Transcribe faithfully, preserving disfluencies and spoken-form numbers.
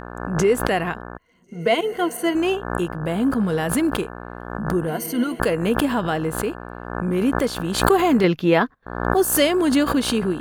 جس طرح بینک افسر نے ایک بینک ملازم کے برا سلوک کرنے کے حوالے سے میری تشویش کو ہینڈل کیا، اس سے مجھے خوشی ہوئی۔